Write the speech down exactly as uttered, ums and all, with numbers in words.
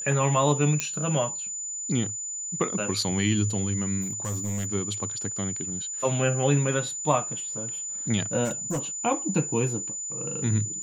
é normal haver muitos terremotos, Yeah. Pronto, porque percebes? são uma ilha, estão ali mesmo quase no meio da- das placas tectónicas, mas. Estão mesmo ali no meio das placas, percebes? Yeah. Ah, pronto, há muita coisa, pá. Ah, Uhum.